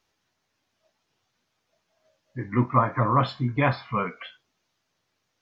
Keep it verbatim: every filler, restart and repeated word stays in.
It looked like a rusty gas float.